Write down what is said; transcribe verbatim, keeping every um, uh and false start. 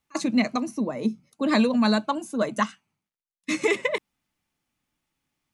ชุดเนี่ยต้องสวยกูถ่ายรูปออกมาแล้วต้องสวยจ้ะ